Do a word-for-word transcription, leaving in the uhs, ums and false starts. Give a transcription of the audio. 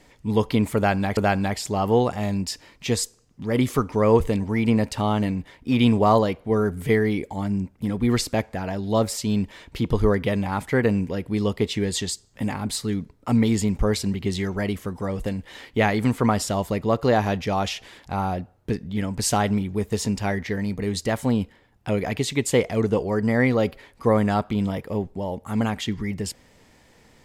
looking for that next, for that next level and just ready for growth and reading a ton and eating well. Like we're very on, you know, we respect that. I love seeing people who are getting after it. And like, we look at you as just an absolute amazing person because you're ready for growth. And yeah, even for myself, like luckily I had Josh, uh, but you know, beside me with this entire journey, but it was definitely, I guess you could say out of the ordinary, like growing up being like, oh, well, I'm going to actually read this